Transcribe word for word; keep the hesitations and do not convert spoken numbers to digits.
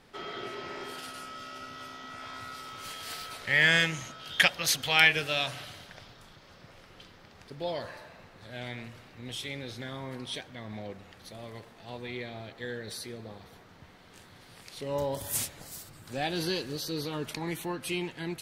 And cut the supply to the, the blower. And the machine is now in shutdown mode. So all, all the uh, air is sealed off. So that is it. This is our twenty fourteen M T